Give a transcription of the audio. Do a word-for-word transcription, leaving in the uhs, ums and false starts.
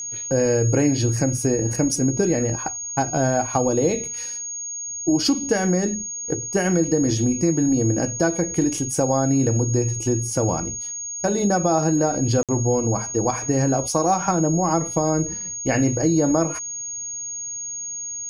برينج الخمسة خمسة متر يعني حواليك. وشو بتعمل؟ بتعمل دمج مئتين بالمئة من اتاكك كل ثلاث ثواني لمدة ثلاث ثواني. خلينا بقى هلا نجربهم وحده وحده. هلا بصراحة انا مو عارفان يعني باي مرحلة